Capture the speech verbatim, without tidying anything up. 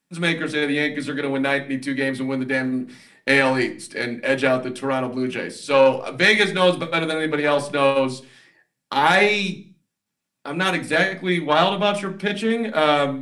makers say the Yankees are going to win ninety-two games and win the damn A L East and edge out the Toronto Blue Jays. So Vegas knows better than anybody else knows. I, I'm not exactly wild about your pitching. Um,